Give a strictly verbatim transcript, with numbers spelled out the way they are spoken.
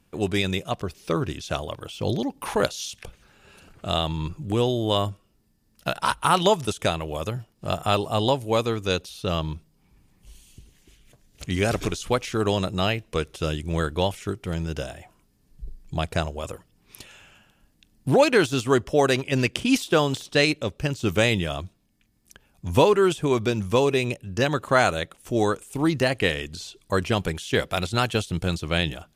It will be in the upper thirties, however, so a little crisp. Um, we'll. Uh, I, I love this kind of weather. Uh, I, I love weather that's. Um, you got to put a sweatshirt on at night, but uh, you can wear a golf shirt during the day. My kind of weather. Reuters is reporting in the Keystone State of Pennsylvania, voters who have been voting Democratic for three decades are jumping ship. And it's not just in Pennsylvania.